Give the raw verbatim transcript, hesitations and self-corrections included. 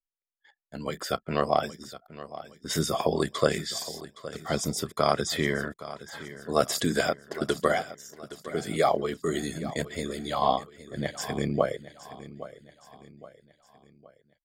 and wakes up and realizes up and realizes this is a holy place. Holy place. The presence of God is here. God is here. So let's do that through the breath, through the Yahweh breathing, inhaling Yah, and exhaling way.